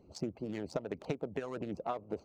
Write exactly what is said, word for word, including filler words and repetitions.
C P U, some of the capabilities of the